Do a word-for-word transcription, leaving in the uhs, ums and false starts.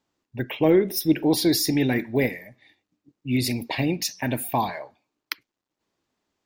The clothes would also simulate wear using paint and a file.